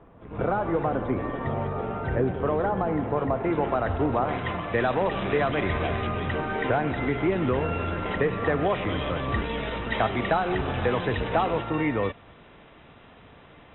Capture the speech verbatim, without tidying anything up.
Radio Martí, el programa informativo para Cuba de La Voz de América, transmitiendo desde Washington, capital de los Estados Unidos.